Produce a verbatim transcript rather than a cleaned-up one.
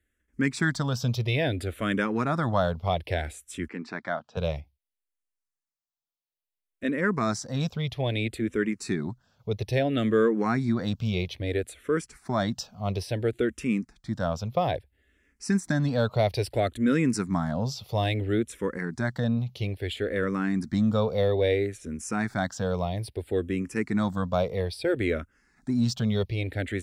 Make sure to listen to the end to find out what other Wired podcasts you can check out today. An Airbus A three twenty dash two thirty-two with the tail number Y U A P H made its first flight on December thirteenth, two thousand five. Since then, the aircraft has clocked millions of miles, flying routes for Air Deccan, Kingfisher Airlines, Bingo Airways, and Syfax Airlines before being taken over by Air Serbia, the Eastern European country's